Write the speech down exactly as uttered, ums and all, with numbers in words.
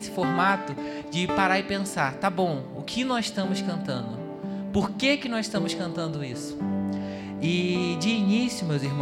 esse formato de parar e pensar, tá bom, o que nós estamos cantando? Por que que nós estamos cantando isso? E de início, meus irmãos,